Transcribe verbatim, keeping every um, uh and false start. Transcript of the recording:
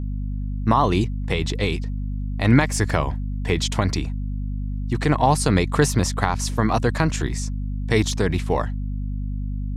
Mali, page eight, and Mexico, page twenty. You can also make Christmas crafts from other countries, page thirty-four.